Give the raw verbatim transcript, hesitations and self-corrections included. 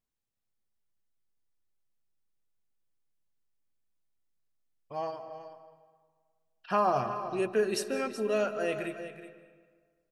हाँ हाँ, ये पे इस पे मैं पूरा एग्री।